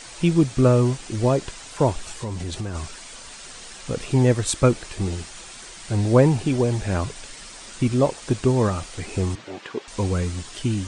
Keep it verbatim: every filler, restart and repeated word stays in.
He would blow white froth from his mouth, but he never spoke to me, and when he went out, he locked the door after him and took away the key.